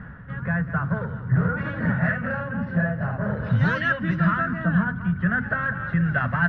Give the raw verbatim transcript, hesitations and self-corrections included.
कैसा हो विधानसभा की जनता जिंदाबाद।